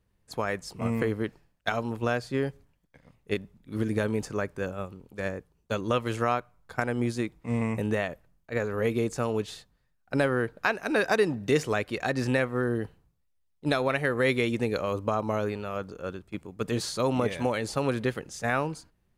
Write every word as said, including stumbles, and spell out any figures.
That's why it's my mm. favorite album of last year. Yeah. It really got me into like the um, that the lovers rock kind of music, mm. and that I got a reggae tone, which I never, I, I I didn't dislike it. I just never, you know, when I hear reggae, you think of, oh, it's Bob Marley and all the other people, but there's so much yeah. more and so much different sounds